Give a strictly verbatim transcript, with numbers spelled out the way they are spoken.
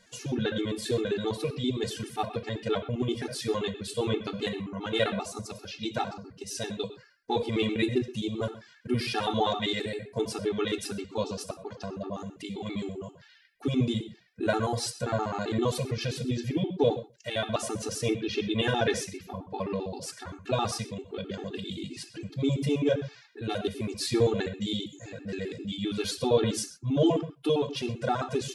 sulla dimensione del nostro team e sul fatto che anche la comunicazione in questo momento avviene in una maniera abbastanza facilitata, perché essendo pochi membri del team riusciamo a avere consapevolezza di cosa sta portando avanti ognuno. Quindi la nostra, il nostro processo di sviluppo è abbastanza semplice e lineare, si rifà un po' allo Scrum classico in cui abbiamo degli sprint meeting, la definizione di, eh, delle, di user stories molto centrate su